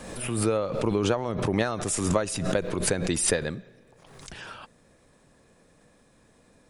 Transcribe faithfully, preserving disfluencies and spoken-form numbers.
За продължаваме промяната с двадесет и пет процента и седем процента.